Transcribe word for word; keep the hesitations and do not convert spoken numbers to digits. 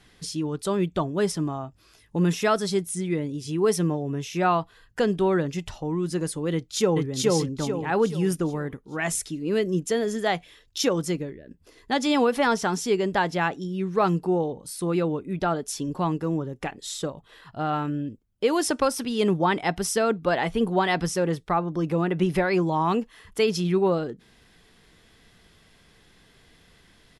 我终于懂为什么我们需要这些资源，以及为什么我们需要更多人去投入这个所谓的救援的行动。I would use the word rescue， 因为你真的是在救这个人。那今天我会非常详细的跟大家一一 run 过所有我遇到的情况跟我的感受。嗯、um, It was supposed to be in one episode, but I think one episode is probably going to be very long. 这一集如果